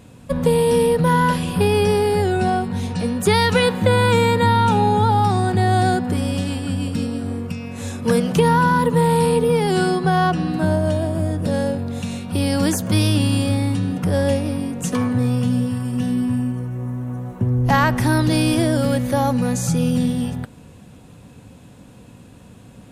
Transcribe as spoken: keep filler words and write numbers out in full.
Be my hero and everything I wanna be. When God made you my mother, He was being good to me. I come to you with all my secrets.